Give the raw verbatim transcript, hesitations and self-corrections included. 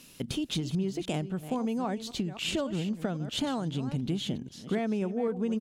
teaches music and performing arts to children from challenging conditions. Grammy Award-winning